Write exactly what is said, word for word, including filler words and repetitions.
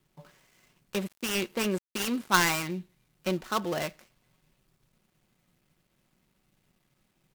if the things seem fine in public,